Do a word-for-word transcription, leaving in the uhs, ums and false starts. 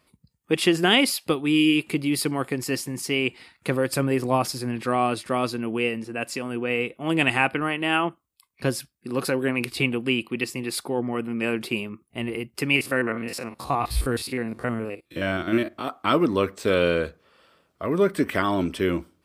which is nice, but we could use some more consistency, convert some of these losses into draws, draws into wins, and that's the only way, only going to happen right now, because it looks like we're going to continue to leak. We just need to score more than the other team, and it, to me, it's very reminiscent of Klopp's first year in the Premier League. Yeah, I mean, I, I would look to, I would look to Callum too.